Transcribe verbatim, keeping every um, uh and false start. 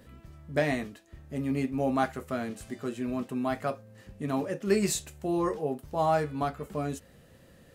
band and you need more microphones because you want to mic up, you know, at least four or five microphones.